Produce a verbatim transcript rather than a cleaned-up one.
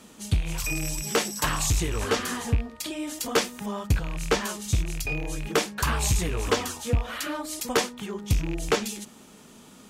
I'll sit on you. I don't give a fuck about you or your car. I'll sit on you. Fuck your house, fuck your jewelry.